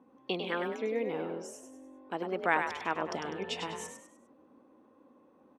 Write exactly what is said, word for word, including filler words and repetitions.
Inhaling through your nose, letting the breath travel down your chest,